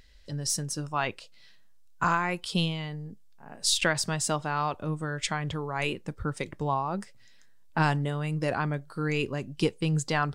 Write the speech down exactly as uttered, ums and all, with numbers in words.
in the sense of like, I can uh, stress myself out over trying to write the perfect blog, uh, knowing that I'm a great, like, get things down